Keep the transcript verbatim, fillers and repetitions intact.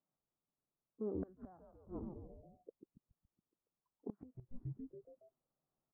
بالفعل. وفي